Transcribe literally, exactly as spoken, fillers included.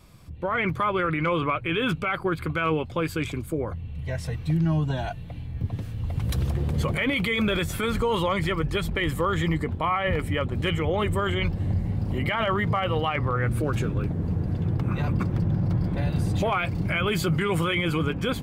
Brian probably already knows about it. It is backwards compatible with PlayStation four. Yes, I do know that. So any game that is physical, as long as you have a disc-based version, you can buy. If you have the digital-only version, you gotta rebuy the library, unfortunately. Yep, that is true. But at least the beautiful thing is with a disc